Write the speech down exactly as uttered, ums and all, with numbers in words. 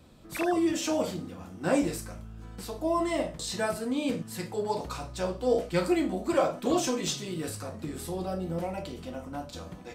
そういう商品ではないですから。そこをね知らずに石膏ボード買っちゃうと、逆に僕らどう処理していいですかっていう相談に乗らなきゃいけなくなっちゃうので、